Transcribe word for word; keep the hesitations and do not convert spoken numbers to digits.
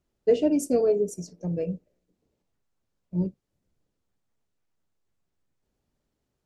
Deixa ele ser o exercício também. É muito